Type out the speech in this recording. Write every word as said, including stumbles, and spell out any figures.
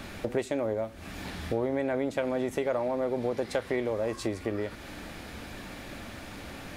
Operation होएगा, वो भी मैं नवीन शर्मा जी से कराऊंगा। मेरे को बहुत अच्छा फील हो रहा है इस चीज़ के लिए।